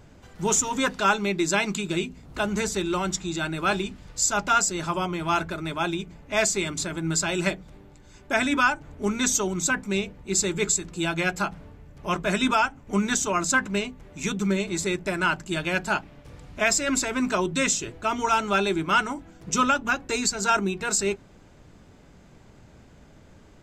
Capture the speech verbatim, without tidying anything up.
वो सोवियत काल में डिजाइन की गई कंधे से लॉन्च की जाने वाली सतह से हवा में वार करने वाली S A M seven missile है। पहली बार उन्नीस सौ उनसठ में इसे विकसित किया गया था और पहली बार उन्नीस सौ अड़सठ में युद्ध में इसे तैनात किया गया था। एस ए एम सेवन का उद्देश्य कम उड़ान वाले विमानों जो लगभग तेईस हजार मीटर से